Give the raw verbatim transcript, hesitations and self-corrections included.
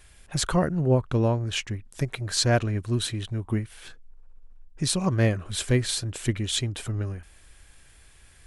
As Carton walked along the street, thinking sadly of Lucy's new grief, he saw a man whose face and figure seemed familiar.